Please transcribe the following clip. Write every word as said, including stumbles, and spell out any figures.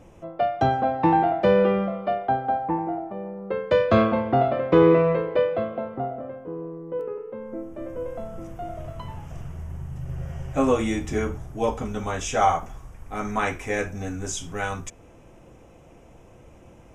Hello YouTube, welcome to my shop. I'm Mike Hedden and this is round two.